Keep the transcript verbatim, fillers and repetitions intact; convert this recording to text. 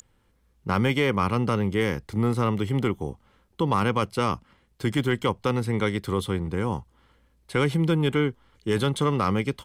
남에게 말한다는 게 듣는 사람도 힘들고 또 말해봤자 득이 될 게 없다는 생각이 들어서인데요. 제가 힘든 일을 예전처럼 남에게